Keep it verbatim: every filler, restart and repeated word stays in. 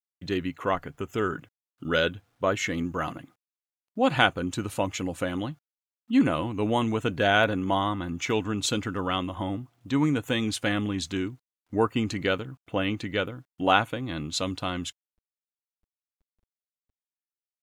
Davy Crockett the third. Read by Shane Browning. What happened to the functional family? You know, the one with a dad and mom and children centered around the home, doing the things families do, working together, playing together, laughing, and sometimes